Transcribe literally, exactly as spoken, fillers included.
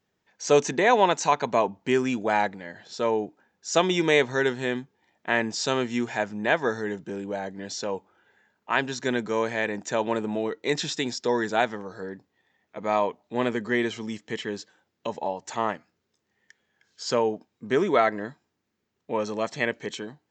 So today I want to talk about Billy Wagner. So some of you may have heard of him, and some of you have never heard of Billy Wagner. So I'm just going to go ahead and tell one of the more interesting stories I've ever heard about one of the greatest relief pitchers of all time. So Billy Wagner was a left-handed pitcher